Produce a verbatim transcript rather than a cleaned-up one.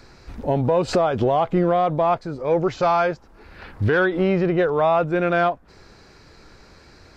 on both sides. Locking rod boxes, oversized, very easy to get rods in and out.